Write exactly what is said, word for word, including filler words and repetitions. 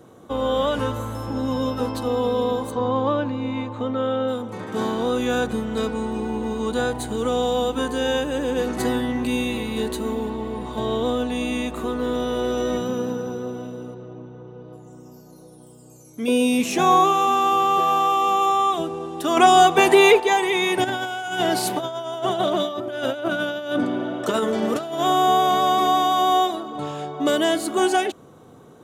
حال خوب تو خالی کنم، باید نبودت را به دلتنگی تو حالی کنم. میشد تو را به دیگری نسپارم، غم را من از گذشت